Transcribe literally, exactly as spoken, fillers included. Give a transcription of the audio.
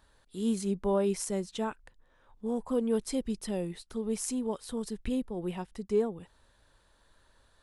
"Easy, boy," says Jack. "Walk on your tippy toes till we see what sort of people we have to deal with."